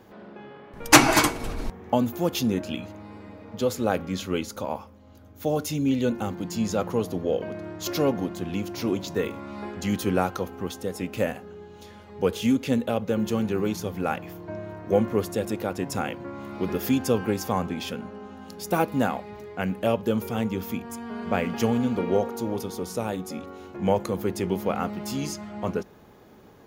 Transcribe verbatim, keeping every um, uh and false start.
Unfortunately, just like this race car, forty million amputees across the world struggle to live through each day due to lack of prosthetic care. But you can help them join the race of life, one prosthetic at a time, with the Feet of Grace Foundation. Start now and help them find your feet by joining the walk towards a society more comfortable for amputees on the